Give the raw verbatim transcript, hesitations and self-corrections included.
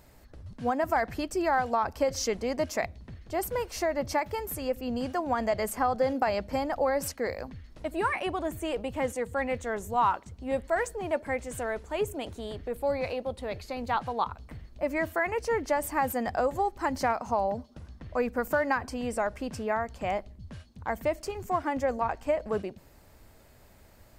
One of our P T R lock kits should do the trick. Just make sure to check and see if you need the one that is held in by a pin or a screw. If you aren't able to see it because your furniture is locked, you would first need to purchase a replacement key before you're able to exchange out the lock. If your furniture just has an oval punch-out hole, or you prefer not to use our P T R kit, our fifteen four hundred lock kit would be